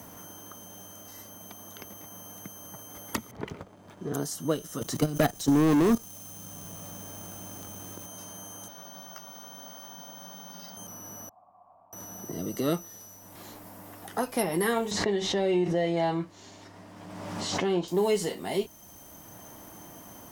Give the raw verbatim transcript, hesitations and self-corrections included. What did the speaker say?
Now let's wait for it to go back to normal. There we go. Okay, now I'm just going to show you the um, strange noise it makes.